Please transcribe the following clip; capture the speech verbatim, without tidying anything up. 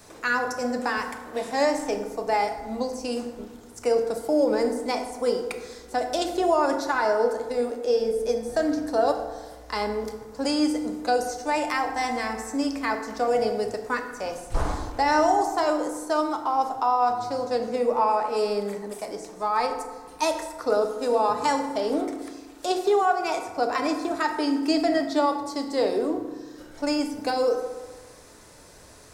out in the back rehearsing for their multi-skilled performance next week. So if you are a child who is in Sunday Club, um, please go straight out there now, sneak out to join in with the practice. There are also some of our children who are in, let me get this right, X Club, who are helping. If you are in X Club and if you have been given a job to do, please go